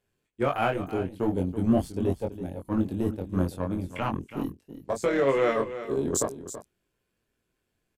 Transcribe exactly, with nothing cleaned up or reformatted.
Jag är inte otrogen, du måste lita på mig. Jag kommer inte lita på mig så har vi ingen framtid. Vad säger uh, Josef?